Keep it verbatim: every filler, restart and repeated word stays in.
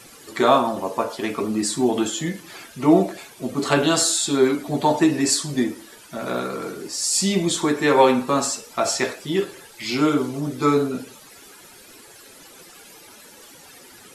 cas, on ne va pas tirer comme des sourds dessus, donc on peut très bien se contenter de les souder. Euh, si vous souhaitez avoir une pince à sertir, je vous donne